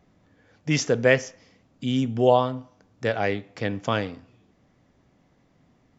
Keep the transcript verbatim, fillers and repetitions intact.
This is the best Yi Bua that I can find